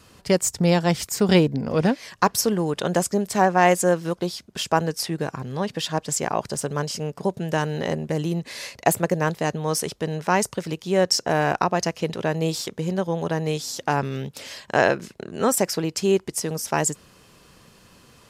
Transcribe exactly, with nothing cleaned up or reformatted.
jetzt mehr Recht zu reden, oder? Absolut. Und das nimmt teilweise wirklich spannende Züge an. Ich beschreibe das ja auch, dass in manchen Gruppen dann in Berlin erstmal genannt werden muss, ich bin weiß, privilegiert, äh, Arbeiterkind oder nicht, Behinderung oder nicht, ähm, äh, ne, Sexualität beziehungsweise